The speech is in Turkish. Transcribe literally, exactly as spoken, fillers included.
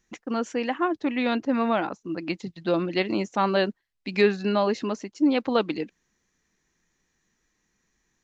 kınasıyla her türlü yöntemi var aslında geçici dönmelerin insanların bir gözünün alışması için yapılabilir.